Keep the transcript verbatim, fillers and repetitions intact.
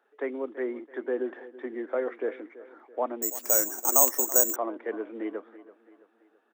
thing would be to build two new fire stations, one in each town, and also Glencolmcille is in need of